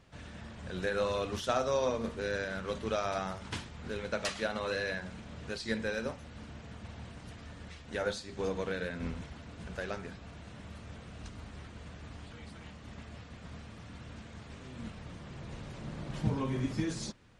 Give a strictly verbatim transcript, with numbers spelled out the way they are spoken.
El dedo lusado, eh, rotura del metacarpiano de, del siguiente dedo. Y a ver si puedo correr en, en Tailandia. Por lo que dices,